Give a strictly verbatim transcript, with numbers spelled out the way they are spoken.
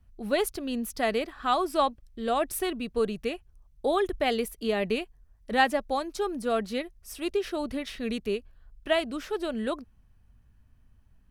ওয়েস্টমিনস্টারের house of লর্ডসের বিপরীতে old palace ইয়ার্ডে রাজা পঞ্চম জর্জের স্মৃতিসৌধের সিঁড়িতে প্রায় দুশো জন লোক